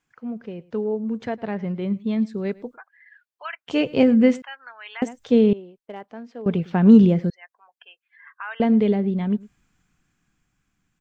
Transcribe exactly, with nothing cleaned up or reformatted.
como que tuvo mucha trascendencia en su época, porque es de estas novelas que tratan sobre familias, o sea, como que hablan de la dinámica